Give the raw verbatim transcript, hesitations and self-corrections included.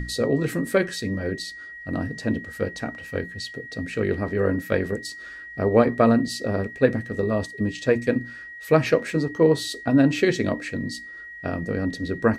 So all the different focusing modes, and I tend to prefer tap to focus, but I'm sure you'll have your own favourites. Uh, white balance, uh, playback of the last image taken, flash options of course, and then shooting options, um, in terms of bracketing